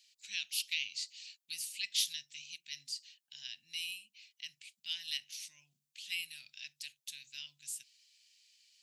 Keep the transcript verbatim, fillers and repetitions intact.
crouch gait with flexion at the hip and uh, knee and bilateral plano abductor valgus.